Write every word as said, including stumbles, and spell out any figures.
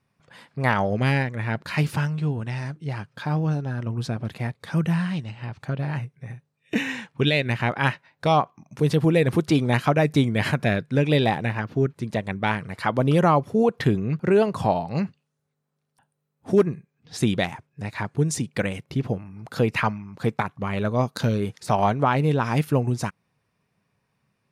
เหงามากนะครับใครฟังอยู่นะครับอยากเข้าโฆษณาลงทุนศาสตร์พอดแคสต์เข้าได้นะครับเข้าได้นะพูดเล่นนะครับอ่ะก็ไม่ใช่พูดเล่นนะพูดจริงนะเข้าได้จริงนะครับแต่เลิกเล่นแล้วนะครับพูดจริงจังกันบ้างนะครับวันนี้เราพูดถึงเรื่องของหุ้นสี่แบบนะครับหุ้นสี่เกรดที่ผมเคยทำเคยตัดไว้แล้วก็เคยสอนไว้ในไลฟ์ลงทุนศาสตร์